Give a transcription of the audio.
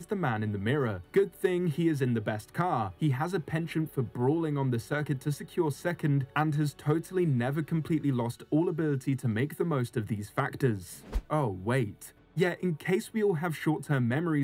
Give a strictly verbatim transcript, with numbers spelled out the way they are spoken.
the man in the mirror. Good thing he is in the best car. He has a penchant for brawling on the circuit to secure second and has totally never completely lost all ability to make the most of these factors. Oh, wait. Yeah, in case we all have short-term memories